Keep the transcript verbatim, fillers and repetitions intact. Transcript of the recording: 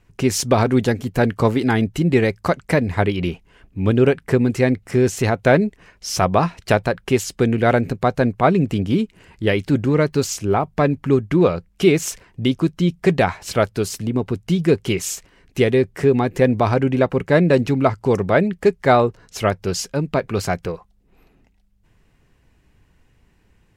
Kes baharu jangkitan covid sembilan belas direkodkan hari ini. Menurut Kementerian Kesihatan, Sabah catat kes penularan tempatan paling tinggi iaitu dua ratus lapan puluh dua kes, diikuti Kedah seratus lima puluh tiga kes. Tiada kematian baharu dilaporkan dan jumlah korban kekal seratus empat puluh satu.